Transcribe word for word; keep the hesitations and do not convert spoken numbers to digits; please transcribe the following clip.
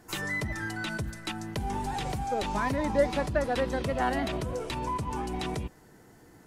तो फाइनली देख सकते हैं गधे चढ़ के जा रहे हैं।